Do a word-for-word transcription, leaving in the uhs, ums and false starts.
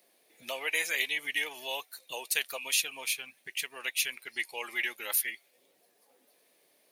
Nowadays, any video work outside commercial motion picture production could be called videography.